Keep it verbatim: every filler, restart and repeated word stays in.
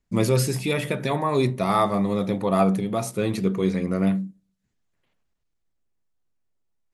Mas eu assisti acho que até uma oitava, nona temporada, teve bastante depois ainda, né?